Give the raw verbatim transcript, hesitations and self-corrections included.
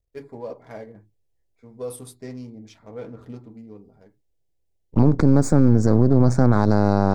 اضيفه بقى بحاجة. شوف بقى صوص تاني مش حراق نخلطه بيه ولا حاجة. ممكن مثلا نزوده مثلا على